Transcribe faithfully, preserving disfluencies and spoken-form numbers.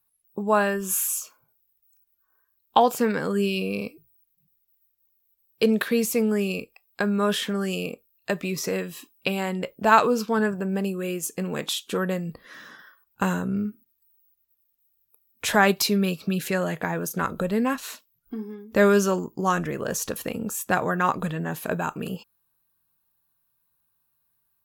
was ultimately increasingly emotionally abusive, and that was one of the many ways in which Jordan um, tried to make me feel like I was not good enough. Mm-hmm. There was a laundry list of things that were not good enough about me.